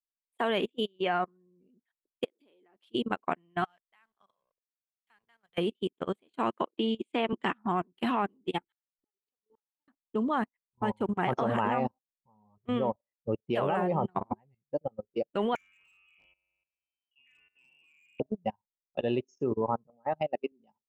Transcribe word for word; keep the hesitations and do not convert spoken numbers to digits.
Sau đấy thì, ờm, tiện thể là khi mà còn, ờ, đang ở đang đang ở đấy thì tớ sẽ cho cậu đi xem cả hòn cái hòn gì à? Đúng rồi, Hòn Hòn Trống Mái Hòn ở Trống Hạ Mái Long. à? Ờ, đúng Ừm, rồi, nổi tiếng kiểu lắm là cái Hòn nó Trống Mái này, rất là nổi tiếng. đúng rồi. Không biết nhỉ? Gọi là lịch sử của Hòn Trống Mái hay là cái gì nhỉ?